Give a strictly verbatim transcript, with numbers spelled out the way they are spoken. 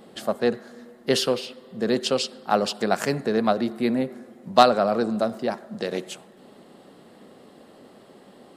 satisfacer esos derechos a los que la gente de Madrid tiene, valga la redundancia, derecho.